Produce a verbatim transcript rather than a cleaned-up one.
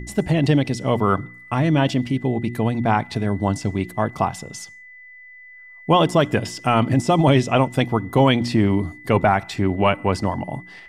Once the pandemic is over, I imagine people will be going back to their once-a-week art classes. Well, it's like this. Um, in some ways, I don't think we're going to go back to what was normal.